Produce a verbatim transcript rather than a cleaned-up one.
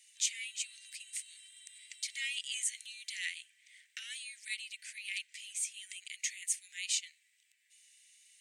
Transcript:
change you are looking for. Today is a new day. Are you ready to create peace, healing, and transformation?